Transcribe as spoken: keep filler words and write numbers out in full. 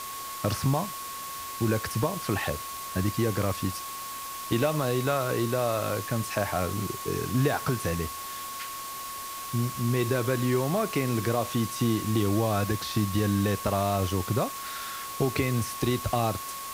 رسمه ولا كتبه في الحيط، هذيك هي جرافيتي. الا ما الا الا كانت صحيحه اللي عقلت عليه. مي دابا اليوم كاين الجرافيتي اللي هو هذاك الشيء ديال ليطراج وكذا، وكاين ستريت ارت